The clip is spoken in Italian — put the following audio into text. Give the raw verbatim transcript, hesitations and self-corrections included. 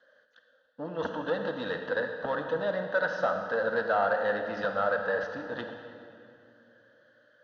Uno studente di lettere può ritenere interessante redare e revisionare testi ric-